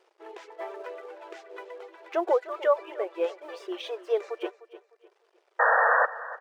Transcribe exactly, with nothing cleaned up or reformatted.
中国初中日本人遇袭事件不止。